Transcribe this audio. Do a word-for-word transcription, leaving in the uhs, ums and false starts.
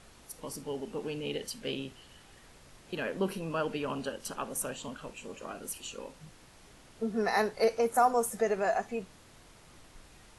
it's possible, but we need it to be, you know, looking well beyond it to other social and cultural drivers for sure. Mm-hmm. And it, it's almost a bit of a, a feed,